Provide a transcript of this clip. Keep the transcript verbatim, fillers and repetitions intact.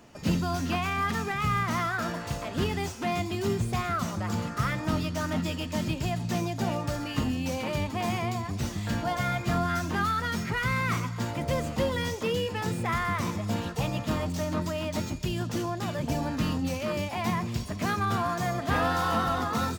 People gather around and hear this brand new sound. I know you're gonna dig it 'cause you're hip and you're going with me, yeah. Well, I know I'm gonna cry 'cause this feeling deep inside, and you can't explain the way that you feel to another human being, yeah. So come on and hold.